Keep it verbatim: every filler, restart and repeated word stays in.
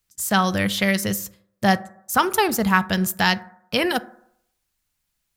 sell their shares is that sometimes it happens that in a